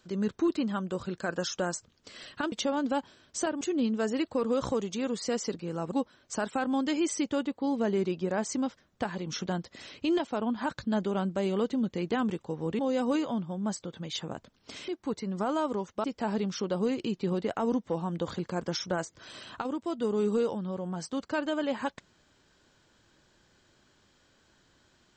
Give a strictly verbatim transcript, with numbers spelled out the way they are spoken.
владимир путин ҳам дохил карда шудааст. ҳамчунин ва сарчунин вазири корҳои хориҷии русия сергей лавров сарфармондеҳи ситоди кул валерий герасимов таҳрим шуданд. ин нафарон ҳақ надоранд ба иёлоти муттаҳидаи амриковорӣ мояҳои онҳо маздод мешавад. путин ва лавров баъди таҳримшудаҳои иттиҳоди аврупо ҳам дохил карда шудааст. аврупо дороиҳои онҳоро маздод карда, вале ҳақ